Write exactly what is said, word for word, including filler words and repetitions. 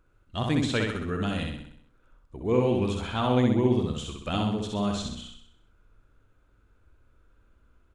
Nothing sacred remained. The world was a howling wilderness of boundless license.